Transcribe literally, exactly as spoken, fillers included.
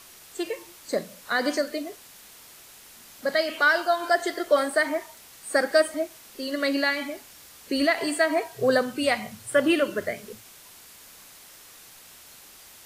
ठीक है, चलो आगे चलते हैं। बताइए पाल गांव का चित्र कौन सा है? सर्कस है, तीन महिलाएं हैं, पीला ईसा है, ओलंपिया है। सभी लोग बताएंगे।